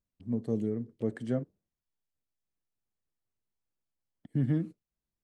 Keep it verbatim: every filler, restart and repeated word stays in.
Not alıyorum. Bakacağım. Hı hı.